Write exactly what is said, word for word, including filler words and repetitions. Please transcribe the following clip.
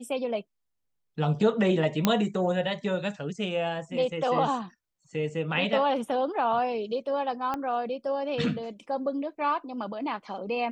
đi xe du lịch. Lần trước đi là chỉ mới đi tour thôi đó, chưa có thử xe xe Đi xe tour xe xe, xe đi máy đó. tour thì sướng rồi, đi tour là ngon rồi, đi tour thì được cơm bưng nước rót, nhưng mà bữa nào thử đi em,